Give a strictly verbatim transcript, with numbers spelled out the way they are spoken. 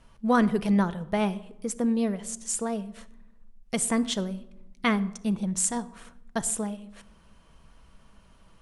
One who cannot obey is the merest slave, essentially, and in himself, a slave.